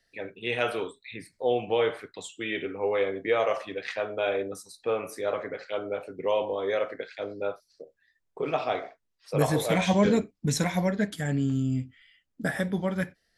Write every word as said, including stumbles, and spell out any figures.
يعني he has his own vibe في التصوير، اللي هو يعني بيعرف يدخلنا in suspense، يعرف يدخلنا في دراما، يعرف يدخلنا في كل حاجة بس بصراحة، بصراحة واكشن. برضك بصراحة برضك يعني بحب برضك